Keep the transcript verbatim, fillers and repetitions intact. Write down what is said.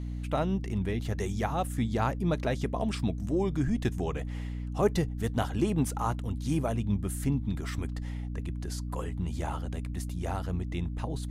stand, in welcher der Jahr für Jahr immer gleiche Baumschmuck wohl gehütet wurde. Heute wird nach Lebensart und jeweiligem Befinden geschmückt. Da gibt es goldene Jahre, da gibt es die Jahre mit den Paus